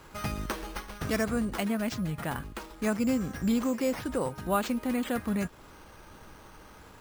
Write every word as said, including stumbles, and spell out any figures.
여러분 안녕하십니까? 여기는 미국의 수도 워싱턴에서 보내